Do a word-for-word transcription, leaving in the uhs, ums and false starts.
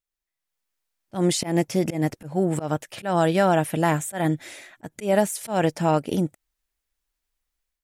De känner tydligen ett behov av att klargöra för läsaren att deras företag inte